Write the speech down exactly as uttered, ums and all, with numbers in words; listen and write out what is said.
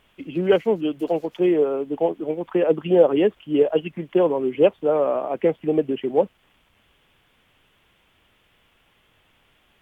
J'ai eu la chance de, de, rencontrer, euh, de rencontrer Adrien Ariès, qui est agriculteur dans le Gers, là, à quinze kilomètres de chez moi.